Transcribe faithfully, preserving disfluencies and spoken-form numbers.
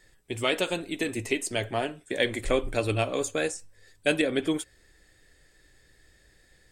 Mit weiteren Identitätsmerkmalen wie einem geklauten Personalausweis werden die Ermittlungs-